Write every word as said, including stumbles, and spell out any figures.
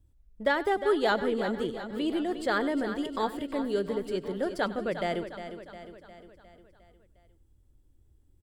దాదాపు యాభై మంది, వీరిలో చాలా మంది ఆఫ్రికన్ యోధుల చేతుల్లో చంపబడ్డారు.